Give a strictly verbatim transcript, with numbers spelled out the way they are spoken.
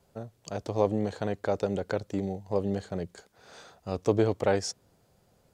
A je to hlavní mechanik K T M Dakar týmu, hlavní mechanik Tobyho Price.